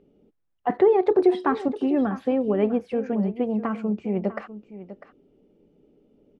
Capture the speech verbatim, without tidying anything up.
啊，对呀，这不就是大数据嘛？所以我的意思就是说，你最近大数据的看。